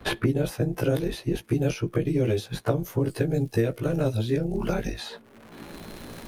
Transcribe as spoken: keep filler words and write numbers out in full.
Espinas centrales y espinas superiores están fuertemente aplanadas y angulares.